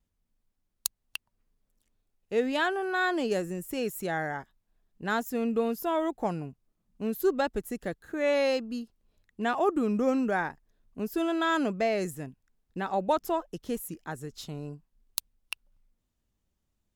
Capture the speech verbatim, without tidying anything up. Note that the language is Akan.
Ewia no n'ano yɛ dzen seesiara, nanso ndɔnsuon rokɔ no, nsu bɛpete kakraa bi, na odu ndondo a, nsu no n'ano bɛyɛ dzen, na ɔbɔtɔ ekesi adzekyee.